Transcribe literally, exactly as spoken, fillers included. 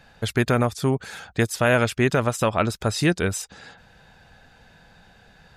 später noch zu. Jetzt zwei Jahre später, was da auch alles passiert ist.